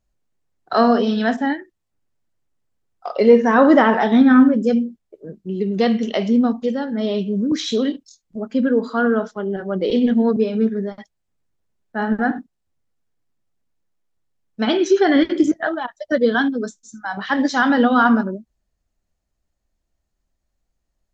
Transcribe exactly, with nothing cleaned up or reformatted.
اه يعني مثلا اللي اتعود على اغاني عمرو دياب اللي بجد القديمه وكده ما يعجبوش، يقول هو كبر وخرف ولا ولا ايه اللي هو بيعمله ده. فاهمه؟ مع ان في فنانين كتير قوي على فكره بيغنوا، بس ما ما حدش عمل اللي هو عمله ده.